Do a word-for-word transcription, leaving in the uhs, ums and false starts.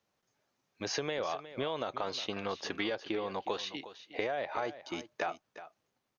娘は妙な関心のつぶやきを残し、部屋へ入っていった。